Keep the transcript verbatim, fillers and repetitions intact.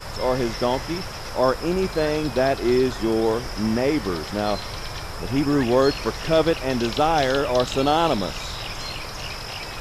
or his donkey or anything that is your neighbor's. Now, the Hebrew words for covet and desire are synonymous.